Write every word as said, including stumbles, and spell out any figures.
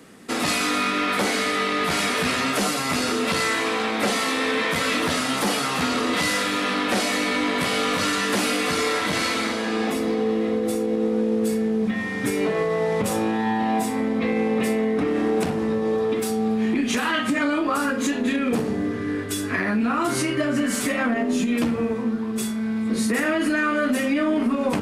And all she does is stare at you. The stare is louder than your voice.